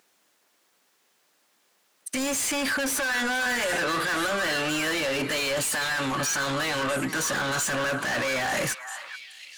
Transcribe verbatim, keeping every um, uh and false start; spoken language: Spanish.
Sí, sí, justo vengo de recogerlos del nido y ahorita ya están almorzando y en un ratito se van a hacer la tarea. Es